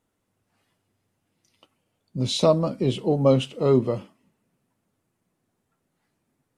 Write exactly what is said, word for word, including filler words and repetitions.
The summer is almost over.